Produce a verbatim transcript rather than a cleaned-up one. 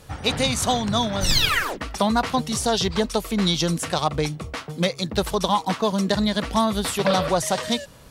était son nom. Ton apprentissage est bientôt fini, jeune scarabée. Mais il te faudra encore une dernière épreuve sur la voie sacrée